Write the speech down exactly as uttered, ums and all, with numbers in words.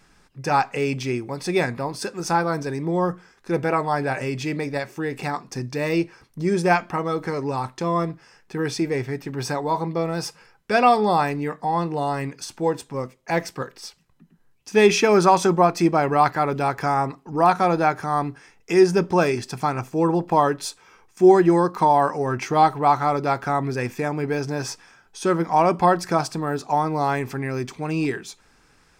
dot A G. Once again, don't sit in the sidelines anymore. Go to bet online dot A G. Make that free account today. Use that promo code LOCKEDON to receive a fifty percent welcome bonus. BetOnline, your online sportsbook experts. Today's show is also brought to you by rock auto dot com. rock auto dot com is the place to find affordable parts for your car or truck. rock auto dot com is a family business serving auto parts customers online for nearly twenty years.